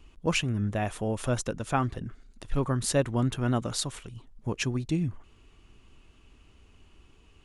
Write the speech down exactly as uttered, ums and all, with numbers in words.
Washing them, therefore, first at the fountain, the pilgrims said one to another softly, "What shall we do?"